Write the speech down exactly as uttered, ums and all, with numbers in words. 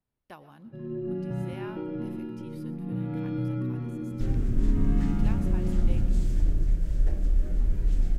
dauern und die sehr effektiv sind für dein kraniosakrales System. Glas, Hals, Becken.